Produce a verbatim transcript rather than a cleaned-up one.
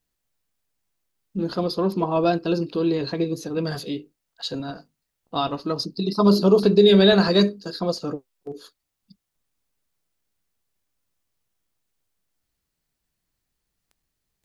من خمس حروف؟ ما هو بقى انت لازم تقول لي الحاجه دي بنستخدمها في ايه عشان اعرف. لو سبت لي خمس حروف الدنيا مليانه حاجات خمس حروف.